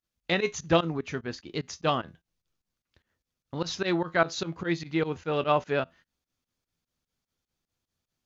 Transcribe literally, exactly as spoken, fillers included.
And it's done with Trubisky. It's done. Unless they work out some crazy deal with Philadelphia.